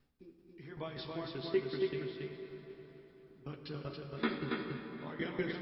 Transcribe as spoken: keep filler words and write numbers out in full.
hereby swears to secrecy, but uh, well, I'm going to